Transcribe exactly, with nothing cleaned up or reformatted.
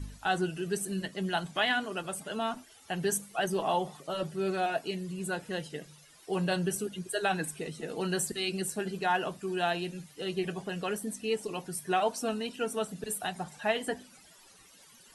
also du bist in, im Land Bayern oder was auch immer, dann bist du also auch äh, Bürger in dieser Kirche. Und dann bist du in dieser Landeskirche. Und deswegen ist völlig egal, ob du da jeden, jede Woche in den Gottesdienst gehst oder ob du es glaubst oder nicht oder sowas. Du bist einfach Teil dieser